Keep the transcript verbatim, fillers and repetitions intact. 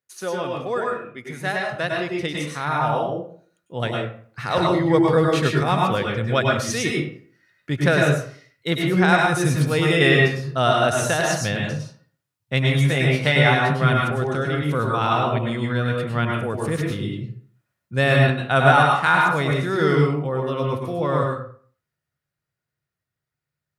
so, so important because that, that, that dictates how, like, like how, how you approach your conflict and what you see. Because if you have this inflated uh, assessment and you think, hey, I can run four thirty for a mile when you really can run four fifty, then about halfway through or a little before,